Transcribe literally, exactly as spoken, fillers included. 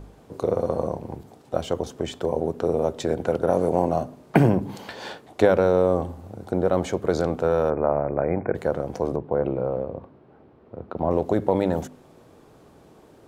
că, așa cum spui și tu, au avut accidentări grave. Una, chiar când eram și eu prezentă la, la Inter, chiar am fost după el, că m-a înlocuit pe mine.